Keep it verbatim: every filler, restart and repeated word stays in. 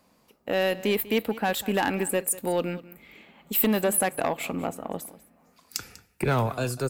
äh, D F B-Pokalspiele angesetzt wurden. Ich finde, das sagt auch schon was aus. Genau, also das